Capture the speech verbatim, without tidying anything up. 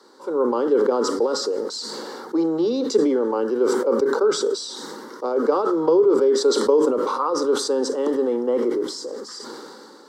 Often reminded of God's blessings, we need to be reminded of, of the curses. Uh, God motivates us both in a positive sense and in a negative sense.